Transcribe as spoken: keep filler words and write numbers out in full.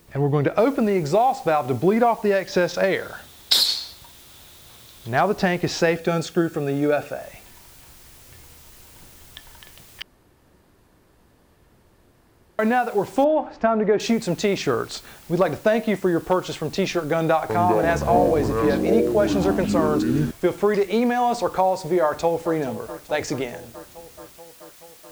And we're going to open the exhaust valve to bleed off the excess air. Now the tank is safe to unscrew from the U F A. All right, now that we're full, it's time to go shoot some t-shirts. We'd like to thank you for your purchase from T shirt gun dot com, and as always, if you have any questions or concerns, feel free to email us or call us via our toll-free number. Thanks again.